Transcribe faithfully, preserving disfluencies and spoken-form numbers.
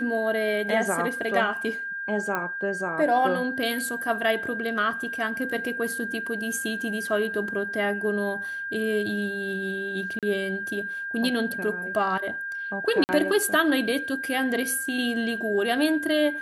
timore di essere Esatto, fregati. esatto, Però esatto. non penso che avrai problematiche anche perché questo tipo di siti di solito proteggono eh, i, i clienti, quindi non Ok, ti preoccupare. ok, Quindi per ok. quest'anno hai detto che andresti in Liguria, mentre